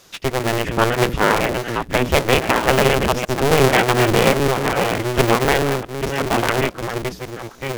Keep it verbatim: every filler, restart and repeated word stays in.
Tipo, meine spannende Frage, welche Weg hast du jetzt gegangen im Leben oder genommen, bis du dann angekommen bist in Ukraine?